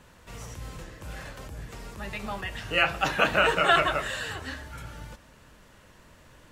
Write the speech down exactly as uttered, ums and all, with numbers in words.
My big moment. Yeah.